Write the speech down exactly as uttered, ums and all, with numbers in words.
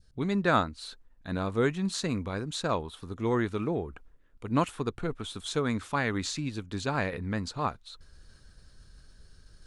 Women dance, and our virgins sing by themselves for the glory of the Lord, but not for the purpose of sowing fiery seeds of desire in men's hearts.